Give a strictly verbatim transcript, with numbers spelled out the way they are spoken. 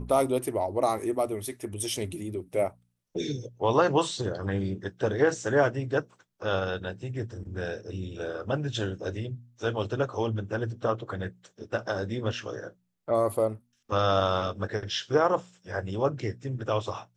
بتاعك دلوقتي بقى عباره عن ايه بعد ما مسكت البوزيشن الجديد وبتاع؟ والله بص، يعني الترقية السريعة دي جت آه نتيجة إن المانجر القديم زي ما قلت لك، هو المنتاليتي بتاعته كانت دقة قديمة شوية. اه فاهم. فما كانش بيعرف يعني يوجه التيم بتاعه صح.